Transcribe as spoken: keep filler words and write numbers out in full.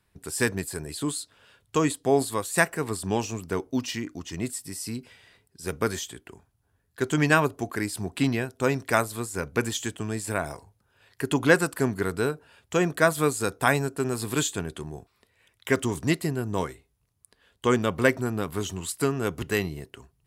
седмица на Исус, той използва всяка възможност да учи учениците си за бъдещето. Като минават покрай смокиня, той им казва за бъдещето на Израел. Като гледат към града, той им казва за тайната на завръщането му. Като в дните на Ной, той наблегна на важността на бдението.